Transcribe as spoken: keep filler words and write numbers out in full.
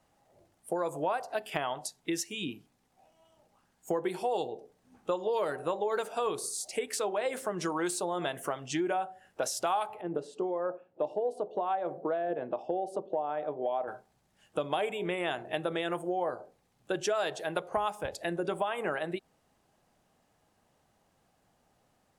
For of what account is he? For behold, the Lord, the Lord of hosts, takes away from Jerusalem and from Judah the stock and the store, the whole supply of bread and the whole supply of water, the mighty man and the man of war, the judge and the prophet and the diviner and the